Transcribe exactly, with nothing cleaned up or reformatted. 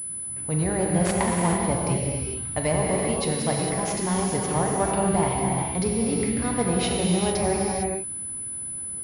When you're in this F one fifty, available features let you customize its hard-working bed and a unique combination of military